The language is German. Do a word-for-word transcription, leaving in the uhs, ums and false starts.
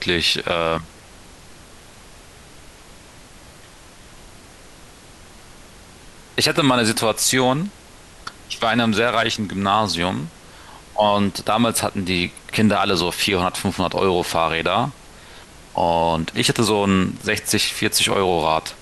wirklich, äh, ich hatte mal eine Situation, ich war in einem sehr reichen Gymnasium und damals hatten die Kinder alle so vierhundert, fünfhundert Euro Fahrräder und ich hatte so ein sechzig, vierzig Euro Rad.